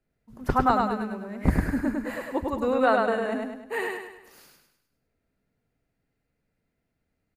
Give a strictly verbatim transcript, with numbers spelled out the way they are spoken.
그럼 자면 안 되는 거네. 먹고 누우면 안 되네.